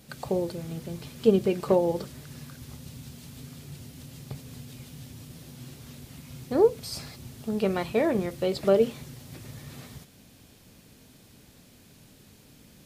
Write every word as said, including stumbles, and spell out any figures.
cold or anything. Guinea pig cold. Oops. Don't get my hair in your face, buddy.